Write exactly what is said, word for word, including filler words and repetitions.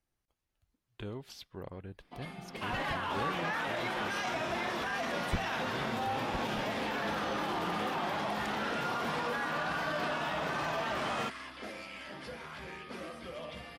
Dove-sprouted dance cake